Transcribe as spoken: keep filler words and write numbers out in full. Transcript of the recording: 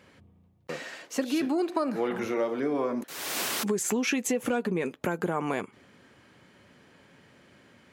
Сергей Бунтман. Ольга Журавлева. Вы слушаете фрагмент программы.